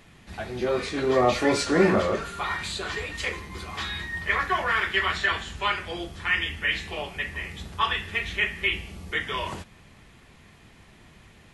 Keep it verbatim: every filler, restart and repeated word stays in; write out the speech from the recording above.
I can go to uh, full screen mode. Hey, let's go around and give ourselves fun, old-timey baseball nicknames. I'll be Pinch Hit Pete, Big Dog.